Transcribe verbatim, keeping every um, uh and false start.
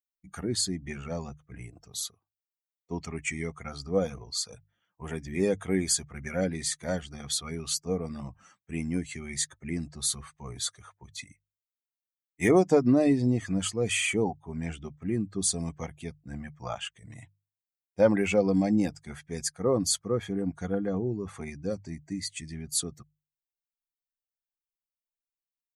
и крысой бежала к плинтусу. Тут ручеек раздваивался. Уже две крысы пробирались, каждая в свою сторону, принюхиваясь к плинтусу в поисках пути. И вот одна из них нашла щелку между плинтусом и паркетными плашками. Там лежала монетка в пять крон с профилем короля Улафа и датой тысяча девятьсот